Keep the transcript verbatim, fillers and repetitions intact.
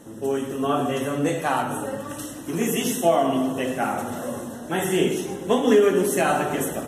oito, nove, dez é um decágono. E não existe fórmula de decágono. Mas veja, vamos ler o enunciado da questão.